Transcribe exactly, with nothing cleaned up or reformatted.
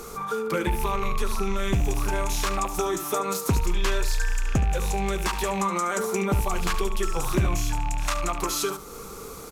Περιβάλλον και έχουμε υποχρέωση να βοηθάμε στις δουλειές. Έχουμε δικαίωμα να έχουμε φαγητό και υποχρέωση να προσέχουμε.